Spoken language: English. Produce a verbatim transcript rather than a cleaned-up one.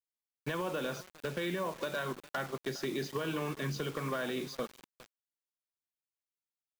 Nevertheless, the failure of that advocacy is well known in Silicon Valley circles.